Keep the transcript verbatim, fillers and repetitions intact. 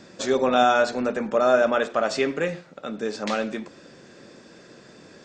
Sigo con la segunda temporada de Amar es para siempre, antes Amar en tiempo.